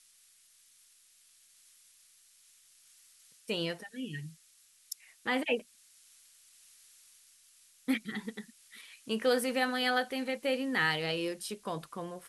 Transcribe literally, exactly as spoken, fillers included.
Sim, eu também acho. Mas é, inclusive amanhã ela tem veterinário, aí eu te conto como